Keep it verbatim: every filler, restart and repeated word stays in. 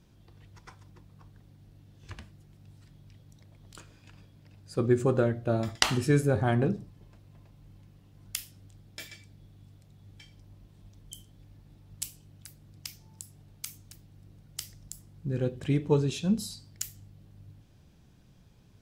So before that, uh, this is the handle. There are three positions.